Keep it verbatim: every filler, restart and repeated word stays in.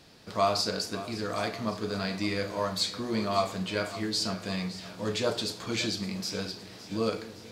process that either I come up with an idea or I'm screwing off and Jeff hears something, or Jeff just pushes me and says, look,